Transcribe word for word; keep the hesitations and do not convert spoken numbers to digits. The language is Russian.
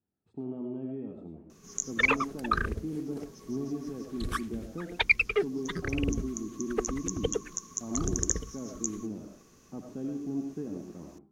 нам навязаны, когда мы сами хотели бы навязать им себя так, чтобы они были периферией, а мы, каждый из нас, абсолютным центром.